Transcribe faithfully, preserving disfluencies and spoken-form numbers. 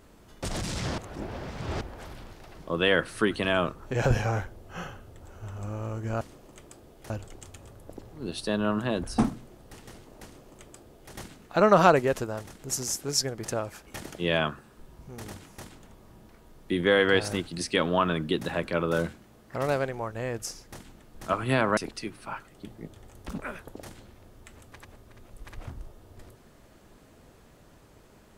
Oh, they are freaking out. Yeah, they are. Oh, God. God. Ooh, they're standing on heads. I don't know how to get to them. This is this is gonna be tough. Yeah. Hmm. Be very very uh, sneaky. Just get one and get the heck out of there. I don't have any more nades. Oh yeah, right. Sick too. Fuck.